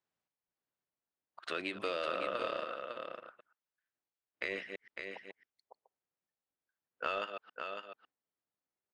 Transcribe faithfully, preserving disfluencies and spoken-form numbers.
كنت بجيب آه، ايه ايه اه اه